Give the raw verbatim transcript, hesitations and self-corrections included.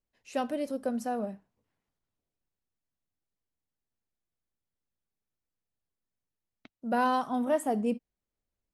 Je suis un peu des trucs comme ça, ouais. Bah, en vrai, ça dépend.